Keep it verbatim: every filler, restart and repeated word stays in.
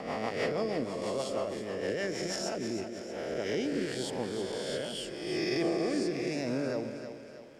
Além de responder o processo, depois ele tem ainda